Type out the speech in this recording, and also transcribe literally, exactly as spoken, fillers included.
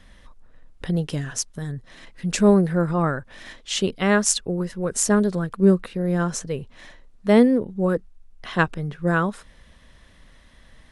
Penny gasped then, controlling her horror. She asked with what sounded like real curiosity, "Then what happened, Ralph?"